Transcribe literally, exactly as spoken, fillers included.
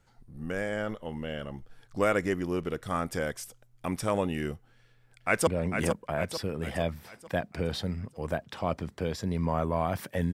Man, oh man, I'm glad I gave you a little bit of context. I'm telling you, I, t- going, I, t- yep, I absolutely I t- have I t- that person or that type of person in my life, and